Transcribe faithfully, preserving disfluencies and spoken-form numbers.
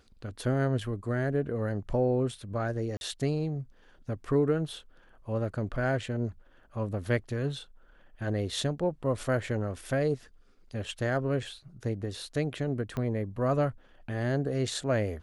The terms were granted or imposed by the esteem, the prudence, or the compassion of the victors, and a simple profession of faith established the distinction between a brother and a slave.